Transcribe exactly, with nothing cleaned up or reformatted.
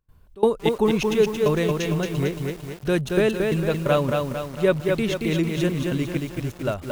तो एकोणीसशे चौऱ्याऐंशी मध्ये the jewel in the crown या ब्रिटिश टेलिव्हिजन मालिकेत दिसला.